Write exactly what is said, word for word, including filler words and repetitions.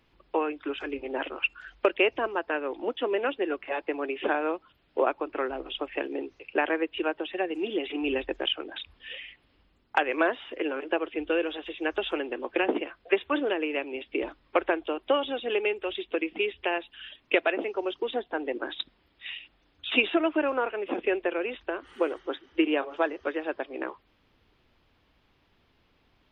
o incluso eliminarlos, porque ETA ha matado mucho menos de lo que ha atemorizado o ha controlado socialmente. La red de chivatos era de miles y miles de personas. Además, el noventa por ciento de los asesinatos son en democracia, después de una ley de amnistía. Por tanto, todos esos elementos historicistas que aparecen como excusa están de más. Si solo fuera una organización terrorista, bueno, pues diríamos, vale, pues ya se ha terminado.